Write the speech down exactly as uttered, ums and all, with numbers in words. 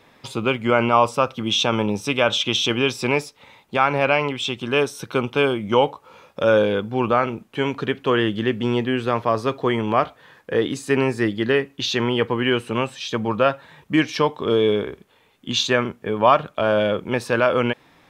borsadır, güvenli al-sat gibi işlemlerinizi gerçekleştirebilirsiniz. Yani herhangi bir şekilde sıkıntı yok. Buradan tüm kripto ile ilgili bin yedi yüzden fazla coin var. İstediğinizle ilgili işlemi yapabiliyorsunuz. İşte burada birçok işlem var. Mesela örnek